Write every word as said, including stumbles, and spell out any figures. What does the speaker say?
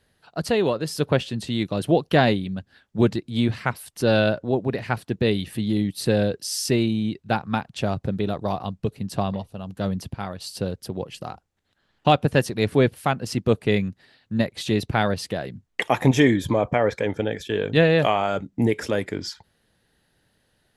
I'll tell you what, this is a question to you guys. What game would you have to, what would it have to be for you to see that matchup and be like, right, I'm booking time off and I'm going to Paris to, to watch that? Hypothetically, if we're fantasy booking next year's Paris game. I can choose my Paris game for next year. Yeah, yeah. Uh, Knicks Lakers.